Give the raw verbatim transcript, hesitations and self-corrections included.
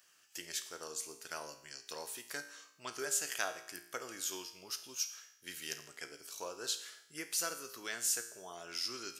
Tinha esclerose lateral amiotrófica, uma doença rara que lhe paralisou os músculos, vivia numa cadeira de rodas e, apesar da doença, com a ajuda